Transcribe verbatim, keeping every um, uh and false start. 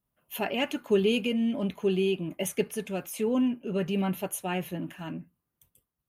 Verehrte Kolleginnen und Kollegen, es gibt Situationen, über die man verzweifeln kann.